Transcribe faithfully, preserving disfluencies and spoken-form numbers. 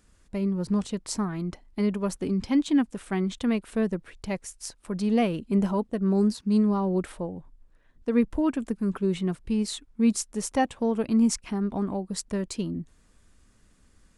Spain was not yet signed, and it was the intention of the French to make further pretexts for delay in the hope that Mons meanwhile would fall. The report of the conclusion of peace reached the stadtholder in his camp on August thirteenth.